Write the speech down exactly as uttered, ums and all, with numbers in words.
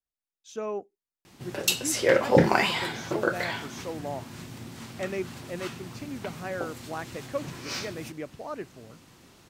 So put this here to hold my work. For so long, and they and they continue to hire black head coaches, which again they should be applauded for.